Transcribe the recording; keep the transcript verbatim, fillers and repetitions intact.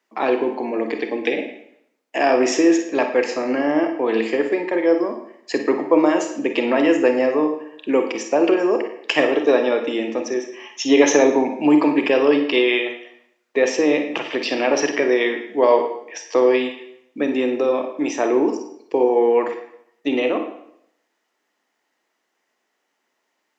algo como lo que te conté, a veces la persona o el jefe encargado se preocupa más de que no hayas dañado lo que está alrededor que haberte dañado a ti. Entonces, si llega a ser algo muy complicado y que te hace reflexionar acerca de, wow, estoy vendiendo mi salud por dinero.